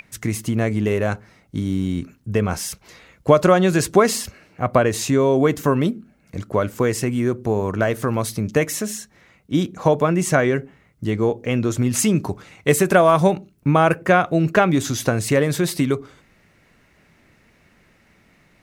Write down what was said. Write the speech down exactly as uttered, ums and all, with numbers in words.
Christina Aguilera y demás. Cuatro años después apareció Wait For Me, el cual fue seguido por Live from Austin, Texas, y Hope and Desire llegó en dos mil cinco. Este trabajo marca un cambio sustancial en su estilo,